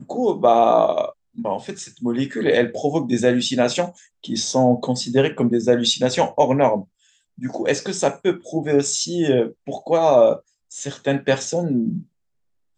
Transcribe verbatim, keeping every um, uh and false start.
Du coup, bah, bah, en fait, cette molécule, elle provoque des hallucinations qui sont considérées comme des hallucinations hors normes. Du coup, est-ce que ça peut prouver aussi euh, pourquoi euh, certaines personnes